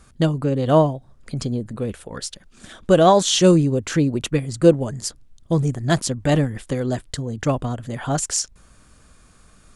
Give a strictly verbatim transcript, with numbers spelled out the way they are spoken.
No good at all, continued the great forester. But I'll show you a tree which bears good ones. Only the nuts are better if they're left till they drop out of their husks.